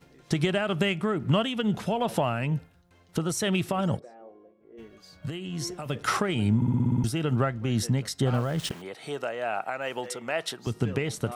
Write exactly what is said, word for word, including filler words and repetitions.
to get out of their group, not even qualifying for the semi-final. These are the cream New Zealand rugby's next generation, yet here they are, unable to match it with the best that